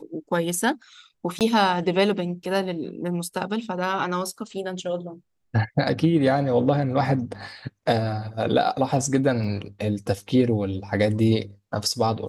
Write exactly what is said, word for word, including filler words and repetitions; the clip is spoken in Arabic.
وكويسة، وفيها developing كده لل- للمستقبل، فده أنا واثقة فينا إن شاء الله. اكيد يعني والله ان الواحد آه لا لاحظ جدا التفكير والحاجات دي نفس بعض